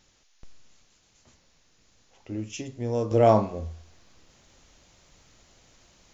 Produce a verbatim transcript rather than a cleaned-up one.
включить мелодраму